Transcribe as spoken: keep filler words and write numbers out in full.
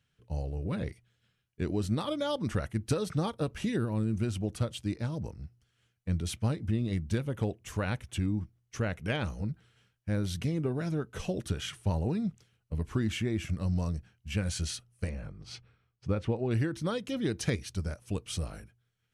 all away. It was not an album track. It does not appear on Invisible Touch, the album. And despite being a difficult track to track down, has gained a rather cultish following of appreciation among Genesis fans. So that's what we'll hear tonight. Give you a taste of that flip side.